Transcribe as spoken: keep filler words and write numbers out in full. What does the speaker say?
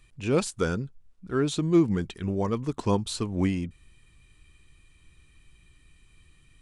Just then, there is a movement in one of the clumps of weed.